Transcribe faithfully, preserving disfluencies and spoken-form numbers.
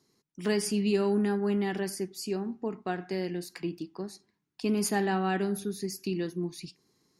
Recibió una buena recepción por parte de los críticos, quienes alabaron sus estilos musicales.